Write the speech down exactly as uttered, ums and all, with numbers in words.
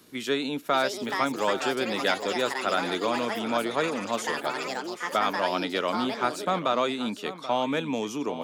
ویژه این فصل می‌خوایم راجع به نگهداری از پرندگان و بیماری‌های اونها صحبت کنیم. و همراهان گرامی حتما برای اینکه کامل موضوع رو